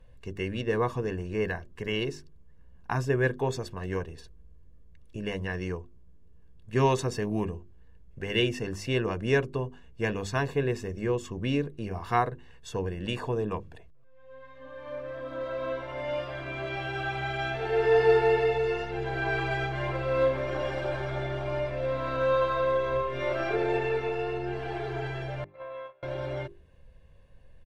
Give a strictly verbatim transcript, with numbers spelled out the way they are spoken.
que te vi debajo de la higuera, ¿crees? Has de ver cosas mayores. Y le añadió, yo os aseguro, veréis el cielo abierto y a los ángeles de Dios subir y bajar sobre el Hijo del Hombre.